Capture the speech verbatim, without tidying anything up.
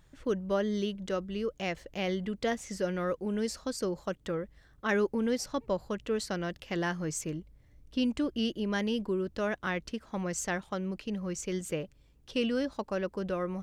football league W F L দুটা ছিজনৰ ঊনৈছ শ চৌসত্তৰ আৰু ঊনৈছ শ পঁসত্তৰ চনত খেলা হৈছিল, কিন্তু ই ইমানেই গুৰুতৰ আৰ্থিক সমস্যাৰ সন্মুখীন হৈছিল যে খেলুৱৈসকলকো দৰমহা